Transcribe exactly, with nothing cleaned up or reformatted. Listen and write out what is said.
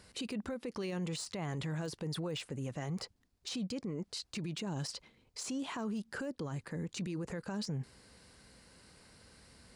She could perfectly understand her husband's wish for the event. She didn't, to be just, see how he could like her to be with her cousin.